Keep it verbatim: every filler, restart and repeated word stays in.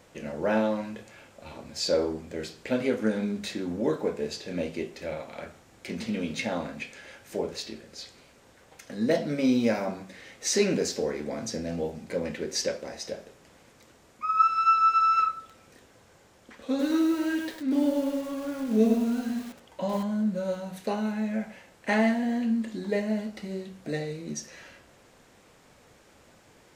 you know, round. Um, so there's plenty of room to work with this to make it uh, a continuing challenge for the students. Let me um, sing this for you once, and then we'll go into it step by step. Put more wood on the fire and let it blaze.